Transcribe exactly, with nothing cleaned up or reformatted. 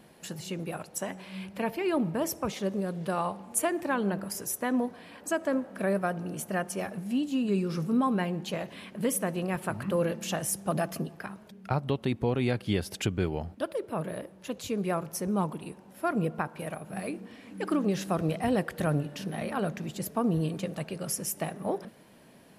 przedsiębiorcę, trafiają bezpośrednio do centralnego systemu, zatem Krajowa Administracja widzi je już w momencie wystawienia faktury przez podatnika. A do tej pory jak jest, czy było? Do tej pory przedsiębiorcy mogli w formie papierowej, jak również w formie elektronicznej, ale oczywiście z pominięciem takiego systemu,